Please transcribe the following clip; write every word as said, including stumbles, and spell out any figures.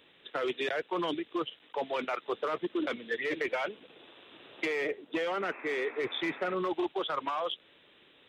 estabilidad económicos como el narcotráfico y la minería ilegal, que llevan a que existan unos grupos armados